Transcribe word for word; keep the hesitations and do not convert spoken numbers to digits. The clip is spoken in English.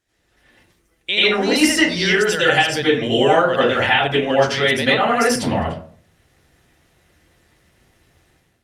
In recent years, there has been more, or there have been more trades made. I don't know what it is tomorrow.